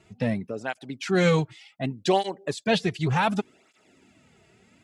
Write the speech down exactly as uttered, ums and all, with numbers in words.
thing. It doesn't have to be true. And don't, especially if you have the